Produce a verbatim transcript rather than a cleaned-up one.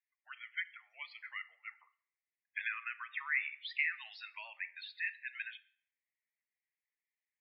where the victim was a tribal member. And now number three, scandals involving the Stitt administration.